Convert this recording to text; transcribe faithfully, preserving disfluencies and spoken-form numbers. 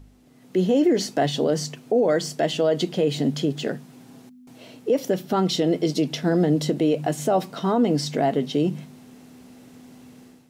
behavior specialist, or special education teacher. If the function is determined to be a self-calming strategy,